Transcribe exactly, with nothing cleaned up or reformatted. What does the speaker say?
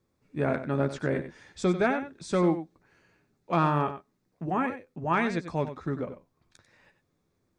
Yeah, no, that's great. So that, so uh, why why is it called Krugo?